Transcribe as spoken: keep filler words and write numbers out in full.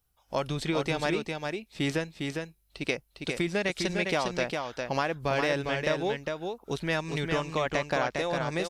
और दूसरी होती है हमारी होती है हमारी फ्यूजन फ्यूजन ठीक है ठीक है। फ्यूजन रिएक्शन में क्या होता है क्या होता है हमारे बड़े एलिमेंट है वो वो उसमें हम न्यूट्रॉन को अटैक कराते हैं और हमें